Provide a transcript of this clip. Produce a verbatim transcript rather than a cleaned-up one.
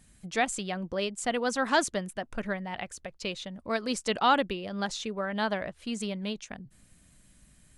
Dressy young blade said it was her husband's that put her in that expectation, or at least it ought to be, unless she were another Ephesian matron.